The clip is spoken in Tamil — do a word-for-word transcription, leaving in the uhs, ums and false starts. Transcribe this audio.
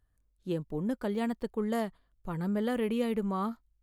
என் பொண்ணு கல்யாணத்துக்குள்ள பணமெல்லாம் ரெடி ஆயிடுமா?